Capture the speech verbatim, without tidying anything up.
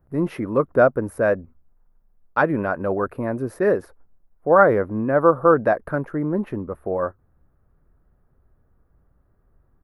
Then she looked up and said, "I do not know where Kansas is, for I have never heard that country mentioned before."